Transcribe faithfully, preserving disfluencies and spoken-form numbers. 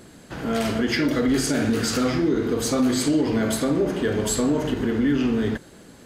Причем, как десантник скажу, это в самой сложной обстановке, в обстановке, приближенной